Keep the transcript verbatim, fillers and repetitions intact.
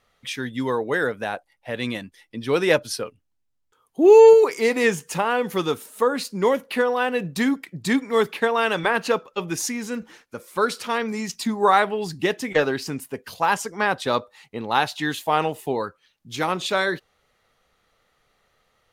Make sure you are aware of that heading in. Enjoy the episode. Woo, it is time for the first North Carolina Duke, Duke North Carolina matchup of the season. The first time these two rivals get together since the classic matchup in last year's Final Four. Jon Scheyer